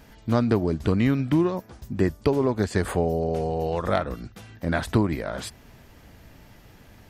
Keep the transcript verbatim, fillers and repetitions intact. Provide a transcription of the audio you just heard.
no han devuelto ni un duro de todo lo que se forraron en Asturias.